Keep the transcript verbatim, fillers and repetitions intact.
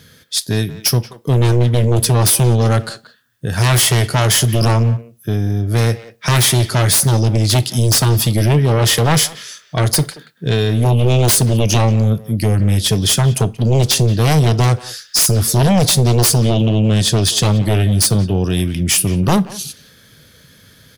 işte çok önemli bir motivasyon olarak her şeye karşı duran ve her şeyi karşısına alabilecek insan figürü yavaş yavaş artık yolunu nasıl bulacağını görmeye çalışan, toplumun içinde ya da sınıfların içinde nasıl yolunu bulmaya çalışacağını gören insana doğru evrilmiş durumda.